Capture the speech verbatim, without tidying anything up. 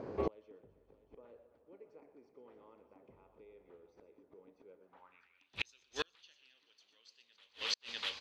Pleasure. But what exactly is going on at that cafe of yours that you're going to every morning? Is it worth checking out what's roasting about roasting about